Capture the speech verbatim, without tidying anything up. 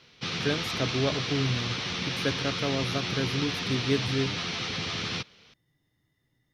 Klęska była ogólna i przekraczała zakres ludzkiej wiedzy